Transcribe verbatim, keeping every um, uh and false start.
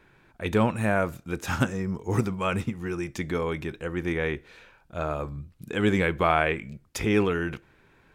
I don't have the time or the money really to go and get everything I um, everything I buy tailored.